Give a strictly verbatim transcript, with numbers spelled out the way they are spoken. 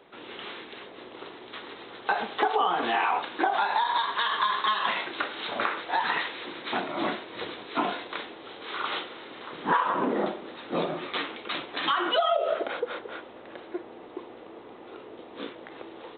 Uh, come on now. Come on. Uh,